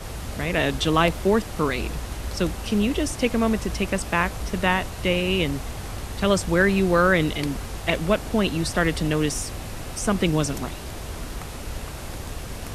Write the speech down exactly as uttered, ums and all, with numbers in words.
right? A July fourth parade. So can you just take a moment to take us back to that day and tell us where you were and, and at what point you started to notice something wasn't right?